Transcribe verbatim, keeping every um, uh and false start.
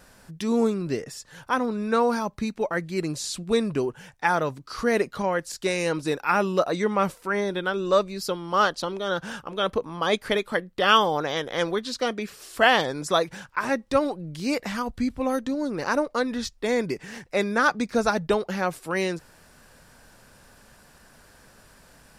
doing this. I don't know how people are getting swindled out of credit card scams. And I lo- you're my friend and I love you so much. I'm gonna I'm gonna put my credit card down and, and we're just gonna be friends. Like, I don't get how people are doing that. I don't understand it. And not because I don't have friends.